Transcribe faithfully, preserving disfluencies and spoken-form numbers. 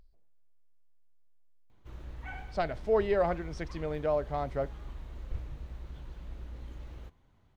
Signed a four-year, one hundred sixty million dollars contract.